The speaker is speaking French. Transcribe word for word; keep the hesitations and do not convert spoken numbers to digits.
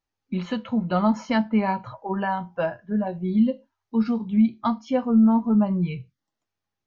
Il se trouve dans l'ancien théâtre Olympe de la ville, aujourd'hui entièrement remanié.